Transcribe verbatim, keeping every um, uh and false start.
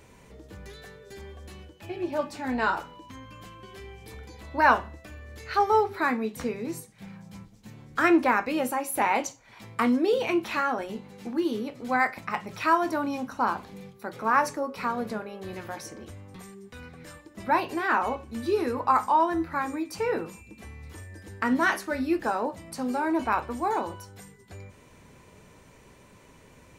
Maybe he'll turn up. Well, hello Primary Twos. I'm Gabby, as I said, and me and Callie, we work at the Caledonian Club for Glasgow Caledonian University. Right now, you are all in Primary Two, and that's where you go to learn about the world.